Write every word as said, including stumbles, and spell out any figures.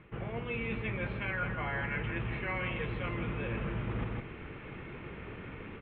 Only using the center fire, and I'm just showing you some of the